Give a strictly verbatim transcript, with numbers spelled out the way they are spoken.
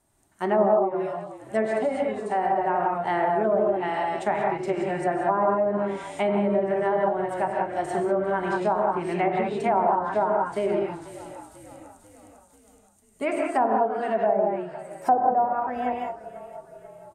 I know there's two uh, that I'm uh, really uh, attracted to. There's a white one, and then there's another one that's got uh, some real tiny stripes in it. And as you can tell, I like stripes too. This is got a little bit of a polka dot print.